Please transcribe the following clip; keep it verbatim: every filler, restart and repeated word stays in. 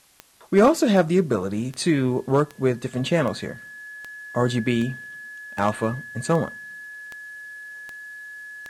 We also have the ability to work with different channels here. R G B, alpha, and so on.